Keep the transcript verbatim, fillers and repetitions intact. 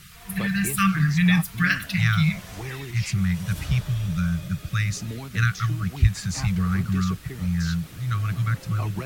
But it is something, and it's breathtaking. Yeah. It's amazing. The people, the, the place, and I, I want my kids to see where I grew up, and, you know, when I go back to my old